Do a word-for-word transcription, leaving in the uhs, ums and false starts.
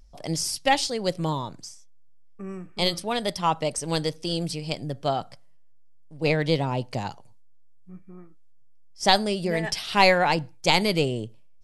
and especially with moms. Mm-hmm. And it's one of the topics and one of the themes you hit in the book. Where did I go? Mm-hmm. Suddenly your yeah. entire identity